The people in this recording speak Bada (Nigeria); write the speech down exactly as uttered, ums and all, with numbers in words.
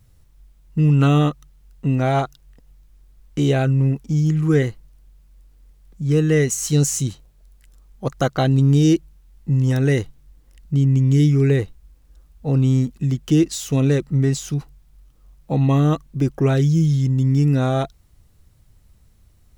huna, nga, eanu, ilue, yele, siansi, otakaningé, nialɛ, niningé yolɛ, ɔni like suanlɛ mbensu, ɔma bekloa yiyi ningé ŋa